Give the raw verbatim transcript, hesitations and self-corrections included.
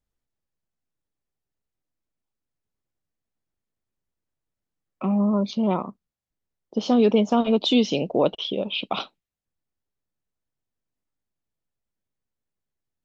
哦，这样，就像有点像一个巨型锅贴，是吧？